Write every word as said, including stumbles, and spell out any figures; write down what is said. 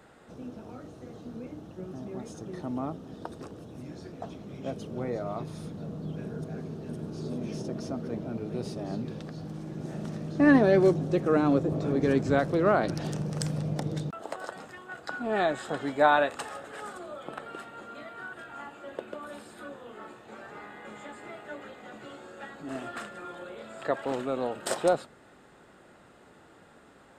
That wants to come up. That's way off. Stick something under this end. Anyway, we'll dick around with it until we get it exactly right. Yeah, it's like we got it. Yeah. A couple of little just